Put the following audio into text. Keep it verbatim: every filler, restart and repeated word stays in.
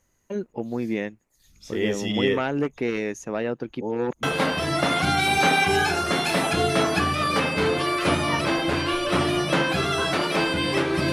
mal o muy bien. Sí, Porque sí. muy eh, mal de que se vaya a otro equipo.